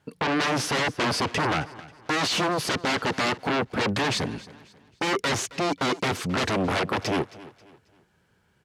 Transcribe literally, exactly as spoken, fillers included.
उन्नाइस सय पैंसठीमा एसियन सतर्कता cooperation A S T A F गठन भएको थियो।